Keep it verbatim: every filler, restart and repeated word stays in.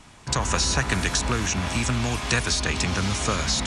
Set off a second explosion even more devastating than the first.